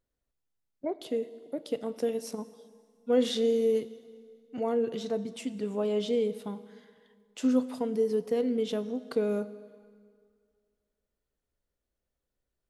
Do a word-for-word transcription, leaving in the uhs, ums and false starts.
Ok, ok, intéressant. Moi, j'ai moi, j'ai l'habitude de voyager et enfin, toujours prendre des hôtels, mais j'avoue que